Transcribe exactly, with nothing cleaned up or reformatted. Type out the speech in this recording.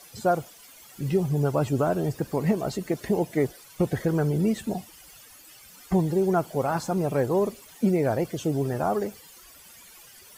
Dios no me va a ayudar en este problema, así que tengo que protegerme a mí mismo. Pondré una coraza a mi alrededor y negaré que soy vulnerable.